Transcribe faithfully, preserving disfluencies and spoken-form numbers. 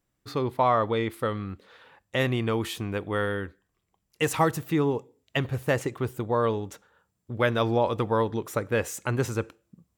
so far away from any notion that we're... It's hard to feel empathetic with the world when a lot of the world looks like this. And this is a